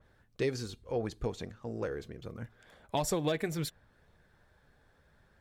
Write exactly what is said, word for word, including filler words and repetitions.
Davis is always posting hilarious memes on there. Also, like and subscribe.